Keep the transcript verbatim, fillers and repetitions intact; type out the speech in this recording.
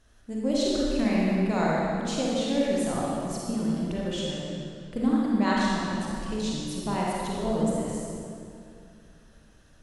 The wish she could carry in regard which she had assured herself of his feeling in Derbyshire could not in rational expectation survive such a blow as this.